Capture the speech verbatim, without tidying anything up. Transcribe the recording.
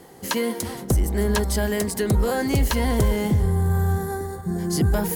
Si ce n'est le challenge de me bonifier, j'ai pas